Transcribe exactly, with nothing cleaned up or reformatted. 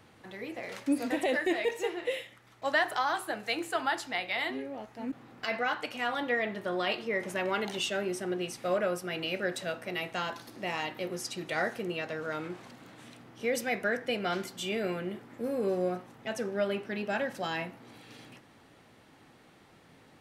Under either, so that's perfect. Well, that's awesome. Thanks so much, Megan. You're welcome. I brought the calendar into the light here because I wanted to show you some of these photos my neighbor took, and I thought that it was too dark in the other room. Here's my birthday month, June. Ooh, that's a really pretty butterfly.